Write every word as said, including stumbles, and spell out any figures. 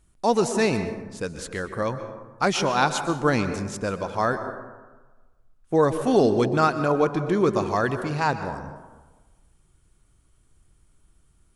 "All the same," said the Scarecrow, "I shall ask for brains instead of a heart. For a fool would not know what to do with a heart if he had one."